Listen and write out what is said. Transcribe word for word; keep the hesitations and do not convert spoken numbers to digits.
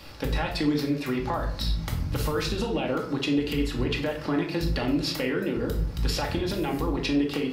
The tattoo is in three parts. The first is a letter, which indicates which vet clinic has done the spay or neuter. The second is a number, which indicates